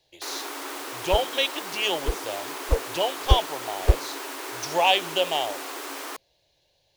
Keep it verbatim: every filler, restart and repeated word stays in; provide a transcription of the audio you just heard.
Don't make a deal with them. Don't compromise. Drive them out.